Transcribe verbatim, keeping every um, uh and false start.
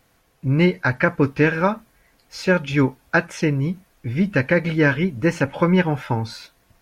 Né à Capoterra, Sergio Atzeni vit à Cagliari dès sa première enfance.